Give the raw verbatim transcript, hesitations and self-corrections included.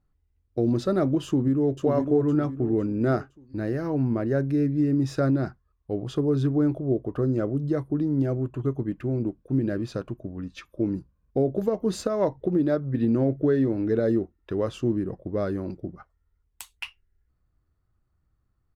Omusana gusuubirwa okwaka olunaku lwonna naye awo mu malya g'ebyemisana obusobozi bw'enkuba okutonnya bujja kulinnya butuuke ku bitundu kkumi na bisatu ku buli kikumi. Okuva ku ssaawa kkumi na bbiri n'okweyongerayo tewasuubirwa kubaayo nkuba.